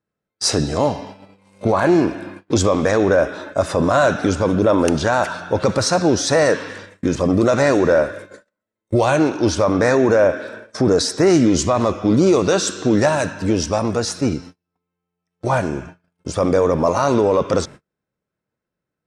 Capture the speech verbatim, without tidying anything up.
Senyor, quan us vam veure afamat i us vam donar menjar, o que passàveu set i us vam donar a beure? Quan us vam veure foraster i us vam acollir, o despullat i us vam vestir? Quan us vam veure malalt o a la presó?